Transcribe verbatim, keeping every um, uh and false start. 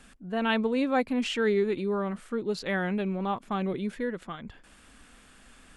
Then I believe I can assure you that you are on a fruitless errand and will not find what you fear to find.